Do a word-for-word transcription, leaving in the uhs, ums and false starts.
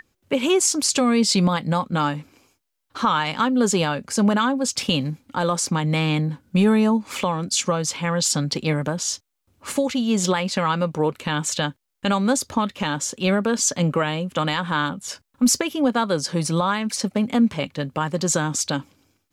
But here's some stories you might not know. Hi, I'm Lizzie Oakes, and when I was ten, I lost my nan, Muriel Florence Rose Harrison, to Erebus. Forty years later, I'm a broadcaster, and on this podcast, Erebus Engraved on Our Hearts, I'm speaking with others whose lives have been impacted by the disaster.